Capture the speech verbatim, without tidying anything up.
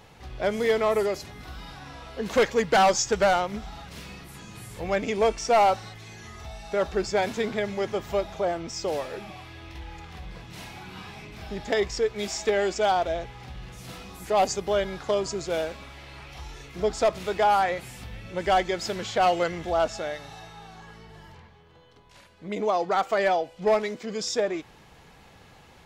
And Leonardo goes, and quickly bows to them. And when he looks up, they're presenting him with the Foot Clan's sword. He takes it and he stares at it, draws the blade and closes it, looks up at the guy, and the guy gives him a Shaolin blessing. Meanwhile, Raphael running through the city.